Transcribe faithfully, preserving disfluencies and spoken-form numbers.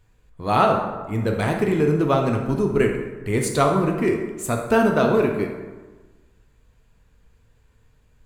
Wow! இந்த பேக்கரில இருந்து வாங்குன புது பிரெட் டேஸ்டாவும் இருக்கு, சத்தானதாவும் இருக்கு.